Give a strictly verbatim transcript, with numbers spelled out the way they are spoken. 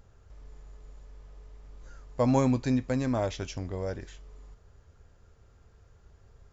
по моему ты не понимаешь о чем говоришь